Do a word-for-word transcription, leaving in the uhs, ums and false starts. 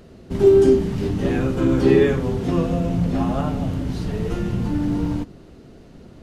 Never hear a word I say.